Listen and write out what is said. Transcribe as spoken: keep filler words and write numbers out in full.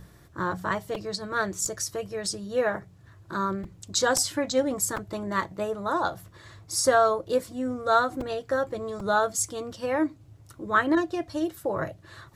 uh, five figures a month, six figures a year, um, just for doing something that they love. So if you love makeup and you love skincare, why not get paid for it?